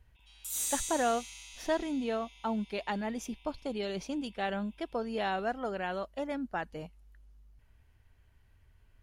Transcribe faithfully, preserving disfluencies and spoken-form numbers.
Kasparov se rindió, aunque análisis posteriores indicaron que podía haber logrado el empate.